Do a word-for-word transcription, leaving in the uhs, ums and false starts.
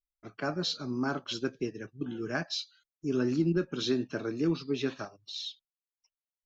arcades amb marcs de pedra motllurats i la llinda presenta relleus vegetals.